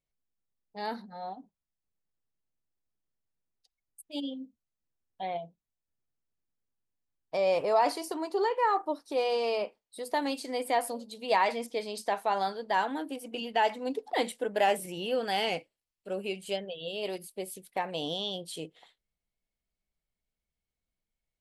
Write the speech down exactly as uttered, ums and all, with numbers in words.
Aham. Sim. É. É, eu acho isso muito legal, porque justamente nesse assunto de viagens que a gente está falando, dá uma visibilidade muito grande para o Brasil, né? Para o Rio de Janeiro, especificamente.